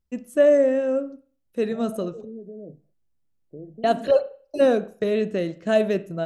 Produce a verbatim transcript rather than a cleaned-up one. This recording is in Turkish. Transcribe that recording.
It's a peri Ha, masalı. öyle deme. Fairy tale Ya mi? yok. Fairy Tail kaybettin